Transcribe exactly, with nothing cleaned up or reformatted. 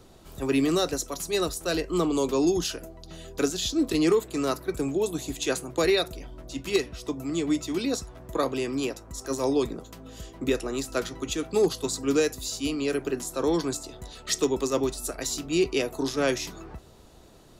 Времена для спортсменов стали намного лучше. Разрешены тренировки на открытом воздухе в частном порядке. Теперь, чтобы мне выйти в лес, проблем нет, сказал Логинов. Биатлонист также подчеркнул, что соблюдает все меры предосторожности, чтобы позаботиться о себе и окружающих.